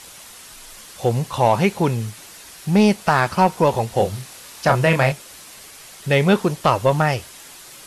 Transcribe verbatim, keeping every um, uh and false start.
ผมขอให้คุณเมตตาครอบครัวของผมจำได้ไหมในเมื่อคุณตอบว่าไม่